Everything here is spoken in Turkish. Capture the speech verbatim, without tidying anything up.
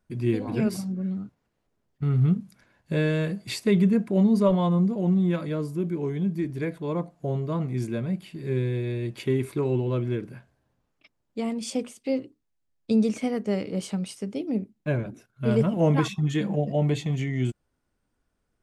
diyebiliriz. Bilmiyordum bunu. Hı hı. Ee, işte gidip onun zamanında onun ya- yazdığı bir oyunu di- direkt olarak ondan izlemek e, keyifli ol olabilirdi. Yani Shakespeare İngiltere'de yaşamıştı değil mi? Evet. Aha. Birleşik on beşinci. o- Krallık. on beşinci yüzyıl